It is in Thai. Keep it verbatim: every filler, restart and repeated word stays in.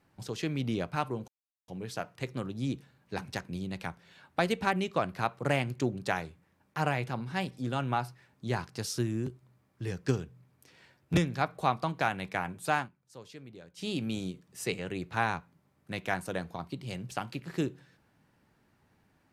โซเชียลมีเดียภาพรวมของบริษัทเทคโนโลยีหลังจากนี้นะครับไปที่พาร์ทนี้ก่อนครับแรงจูงใจอะไรทำให้อีลอนมัสก์อยากจะซื้อเหลือเกินหนึ่งครับความต้องการในการสร้างโซเชียลมีเดียที่มีเสรีภาพในการแสดงความคิดเห็นภาษาอังกฤษก็คือ